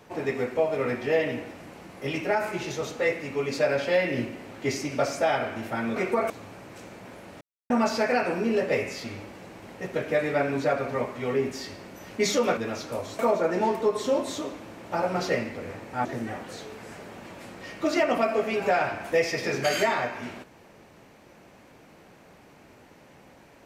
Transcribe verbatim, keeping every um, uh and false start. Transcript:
di quel povero Regeni e i traffici sospetti con i saraceni che sti bastardi fanno, che qua hanno massacrato mille pezzi e perché avevano usato troppi olezzi. Insomma, di nascosto, cosa di molto zozzo arma sempre a cagnozzo. Così hanno fatto finta di essersi sbagliati.